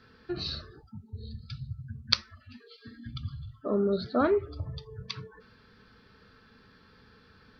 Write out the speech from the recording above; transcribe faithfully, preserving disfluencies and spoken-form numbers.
Almost done.